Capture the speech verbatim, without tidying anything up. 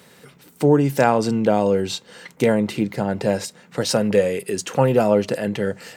forty thousand dollars guaranteed contest for Sunday is twenty dollars to enter,